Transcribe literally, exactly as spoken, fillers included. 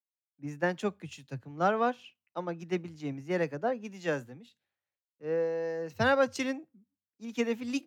"Bizden çok güçlü takımlar var ama gidebileceğimiz yere kadar gideceğiz." demiş. Eee, Fenerbahçe'nin ilk hedefi lig